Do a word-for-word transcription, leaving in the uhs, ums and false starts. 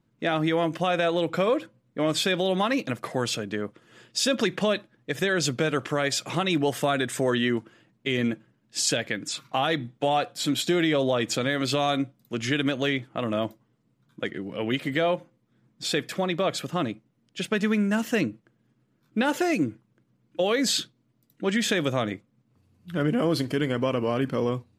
Yeah, you want to apply that little code? You want to save a little money? And of course I do. Simply put, if there is a better price, Honey will find it for you in seconds. I bought some studio lights on Amazon legitimately, I don't know, like a week ago. Saved twenty bucks with Honey just by doing nothing. Nothing. Boys, what'd you save with Honey? I mean, I wasn't kidding. I bought a body pillow.